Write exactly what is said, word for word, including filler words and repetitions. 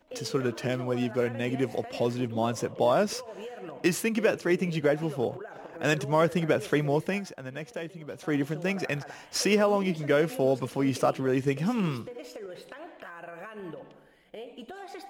to sort of determine whether you've got a negative or positive mindset bias is think about three things you're grateful for. And then tomorrow think about three more things, and the next day think about three different things, and see how long you can go for before you start to really think, hmm,